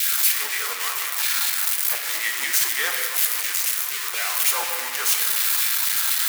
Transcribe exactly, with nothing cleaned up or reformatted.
Any of the money. And you get used to giving them, without. So you just